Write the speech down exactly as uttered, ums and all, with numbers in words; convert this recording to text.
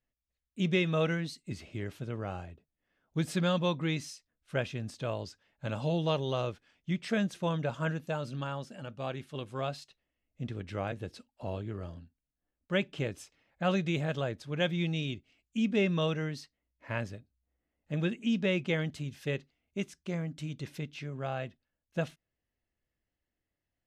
eBay Motors is here for the ride. With some elbow grease, fresh installs, and a whole lot of love, you transformed one hundred thousand miles and a body full of rust into a drive that's all your own. Brake kits, L E D headlights, whatever you need, eBay Motors has it. And with eBay Guaranteed Fit, it's guaranteed to fit your ride the f-